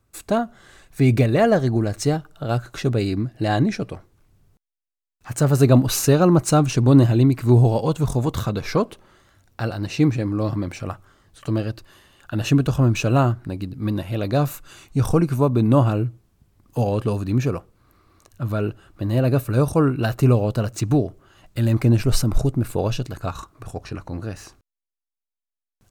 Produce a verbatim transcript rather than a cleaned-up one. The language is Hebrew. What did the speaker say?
יופתע ויגלה על הרגולציה רק כשבאים להעניש אותו. הצו הזה גם אוסר על מצב שבו נהלים יקבעו הוראות וחובות חדשות על אנשים שהם לא הממשלה. זאת אומרת, אנשים בתוך הממשלה, נגיד מנהל אגף, יכול לקבוע בנוהל הוראות לעובדים שלו. אבל מנהל אגף לא יכול להטיל הוראות על הציבור, אלא אם כן יש לו סמכות מפורשת לכך בחוק של הקונגרס.